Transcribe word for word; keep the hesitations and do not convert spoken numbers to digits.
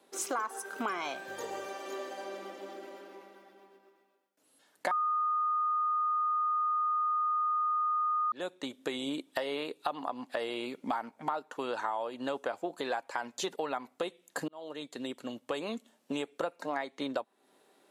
slash ខ្មែរលើកទីពីរ เอ เอ็ม เอ็ม เอ បានបើកធ្វើហើយនៅពហុកីឡដ្ឋានជាតិអូឡ িম্প ិកក្នុងរាជធានីភ្នំពេញនាព្រឹកថ្ងៃទី